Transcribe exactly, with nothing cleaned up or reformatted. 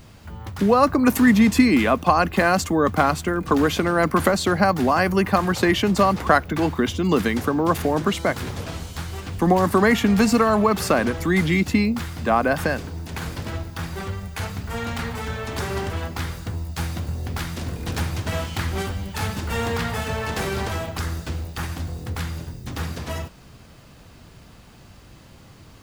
Welcome to three G T, a podcast where a pastor, parishioner, and professor have lively conversations on practical Christian living from a Reformed perspective. For more information, visit our website at three G T dot F N.